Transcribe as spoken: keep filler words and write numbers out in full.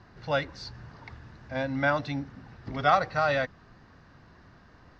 plates and mounting without a kayak